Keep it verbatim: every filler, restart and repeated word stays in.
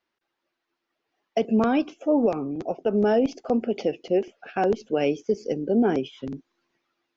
It made for one of the most competitive house races in the nation.